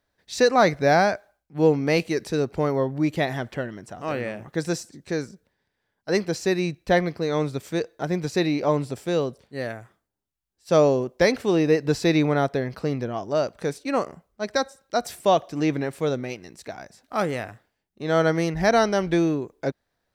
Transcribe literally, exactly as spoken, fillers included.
shit like that will make it to the point where we can't have tournaments out there. Oh yeah, because this because I think the city technically owns the fi- I think the city owns the field. Yeah. So thankfully, they, the city went out there and cleaned it all up because you know, like that's that's fucked leaving it for the maintenance guys. Oh yeah. You know what I mean? Head on them do a